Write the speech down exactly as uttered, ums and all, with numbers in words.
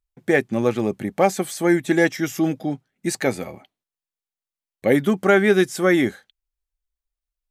опять наложила припасов в свою телячью сумку и сказала: «Пойду проведать своих».